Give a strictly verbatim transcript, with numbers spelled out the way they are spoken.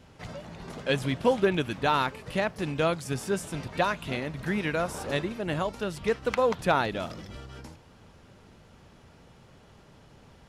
As we pulled into the dock, Captain Doug's assistant dockhand greeted us and even helped us get the boat tied up.